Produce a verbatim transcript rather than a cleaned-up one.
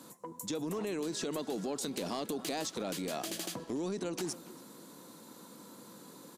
जब उन्होंने रोहित शर्मा को वॉटसन के हाथों कैच करा दिया, रोहित अड़तीस